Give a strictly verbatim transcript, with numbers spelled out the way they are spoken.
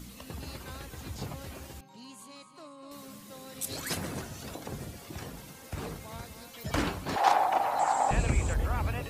Enemies are dropping into